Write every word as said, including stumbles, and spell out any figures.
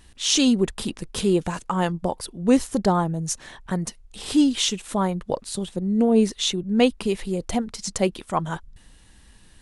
She would keep the key of that iron box with the diamonds, and he should find what sort of a noise she would make if he attempted to take it from her.